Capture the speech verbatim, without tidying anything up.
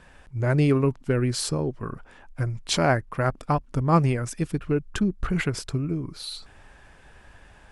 Nanny looked very sober, and Jack grabbed up the money as if it were too precious to lose.